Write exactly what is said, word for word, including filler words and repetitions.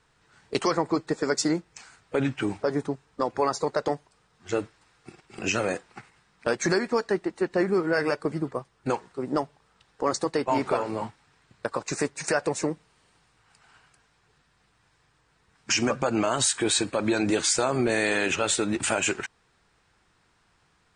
Et toi, Jean-Claude, t'es fait vacciner? Pas du tout. Pas du tout. Non, pour l'instant, t'attends? Je... Jamais. Euh, tu l'as eu, toi? T'as as eu le, la, la Covid ou pas? Non. COVID, non. Pour l'instant, t'as été... Pas encore, non. D'accord. Tu fais, tu fais attention? Je mets pas de masque, c'est pas bien de dire ça, mais je reste... Enfin, je...